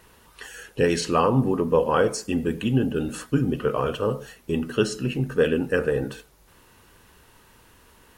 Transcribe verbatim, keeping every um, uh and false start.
Der Islam wurde bereits im beginnenden Frühmittelalter in christlichen Quellen erwähnt.